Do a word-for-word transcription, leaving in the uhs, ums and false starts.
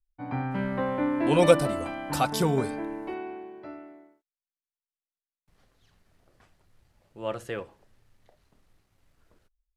物語は佳境へ。終わらせよう。